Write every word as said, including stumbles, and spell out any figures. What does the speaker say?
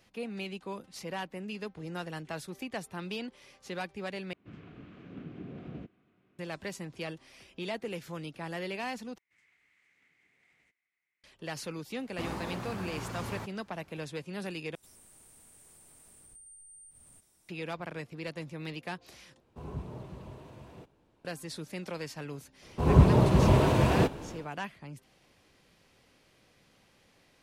qué médico será atendido, pudiendo adelantar sus citas. También se va a activar el de la presencial y la telefónica. La delegada de Salud, la solución que el Ayuntamiento le está ofreciendo para que los vecinos de Ligueroa Figueroa para recibir atención médica de su centro de salud. Recordemos que se baraja